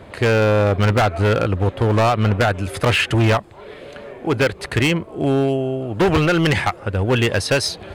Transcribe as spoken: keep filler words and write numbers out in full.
من بعد البطوله من بعد الفتره الشتويه ودار التكريم وضوبلنا المنحه، هذا هو اللي اساس